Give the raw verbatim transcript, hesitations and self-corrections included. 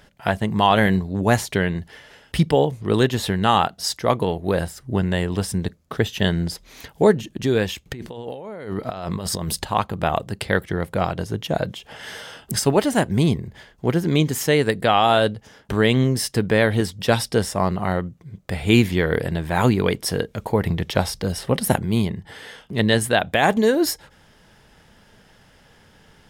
I think modern Western people, religious or not, struggle with when they listen to Christians or J- Jewish people or uh, Muslims talk about the character of God as a judge. So what does that mean? What does it mean to say that God brings to bear his justice on our behavior and evaluates it according to justice? What does that mean? And is that bad news?